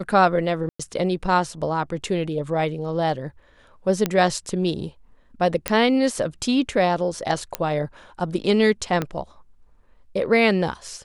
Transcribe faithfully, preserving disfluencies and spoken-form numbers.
Carver never missed any possible opportunity of writing a letter, was addressed to me by the kindness of T. Traddles, Esquire, of the Inner Temple. It ran thus: